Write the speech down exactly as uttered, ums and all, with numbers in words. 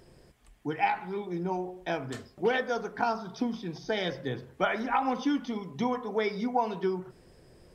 with absolutely no evidence. Where does the Constitution says this? But I want you to do it the way you want to do.